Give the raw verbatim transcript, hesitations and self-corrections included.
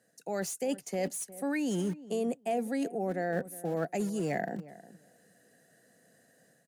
or steak tips free in every order for a year.